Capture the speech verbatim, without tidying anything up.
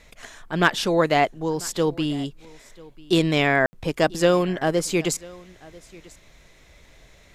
I'm not sure that we'll still be in their pickup zone uh, this year. Just